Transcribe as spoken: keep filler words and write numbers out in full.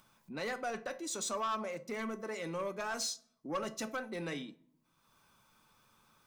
nayaɓal tati so sawama e temedere e nogas wona capanɗe nayi.